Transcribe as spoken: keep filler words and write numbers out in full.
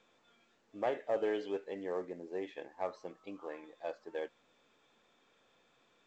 Might others within your organization have some inkling as to their